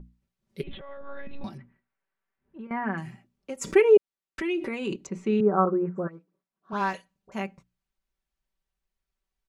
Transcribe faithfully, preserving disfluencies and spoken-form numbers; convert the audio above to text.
H R or anyone. Yeah, it's pretty pretty great to see all these like hot tech